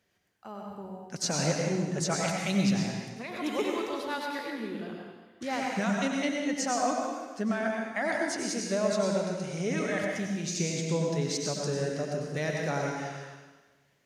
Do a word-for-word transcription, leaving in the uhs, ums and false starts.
Oh. Dat zou, heel, dat zou echt eng zijn. Wanneer gaat Hollywood ons nou eens een keer inhuren? Ja, nou, en, en het zou ook, maar ergens is het wel zo dat het heel erg typisch James Bond is, dat de, dat de bad guy